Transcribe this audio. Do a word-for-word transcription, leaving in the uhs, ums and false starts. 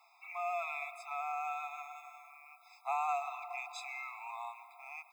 my time. I'll get you on paper.